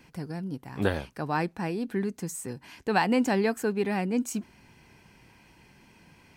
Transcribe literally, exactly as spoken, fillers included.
있다고 합니다. 네. 그러니까 와이파이, 블루투스, 또 많은 전력 소비를 하는 집